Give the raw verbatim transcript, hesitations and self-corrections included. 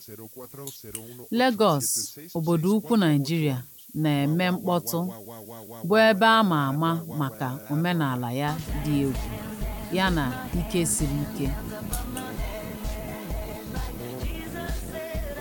Lagos, obodo ukwu Nigeria, na-eme mkpọtụ, bụ ebe a ma ama maka omenala ya dị egwu yana ike siri ike.